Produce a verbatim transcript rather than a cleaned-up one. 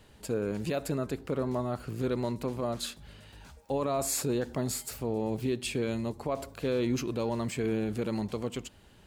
te wiaty na tych peromanach wyremontować oraz, jak Państwo wiecie, no kładkę już udało nam się wyremontować.